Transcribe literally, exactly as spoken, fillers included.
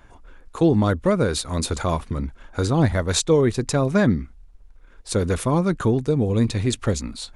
"Call my brothers," answered Halfman, "as I have a story to tell them." So the father called them all into his presence.